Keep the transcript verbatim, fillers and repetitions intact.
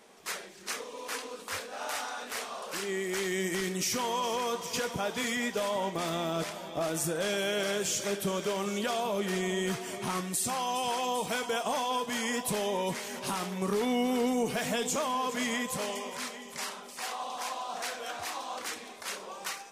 این شد که پدید آمد از عشق تو دنیایی، هم صاحب آبی تو، هم روح حجابی تو.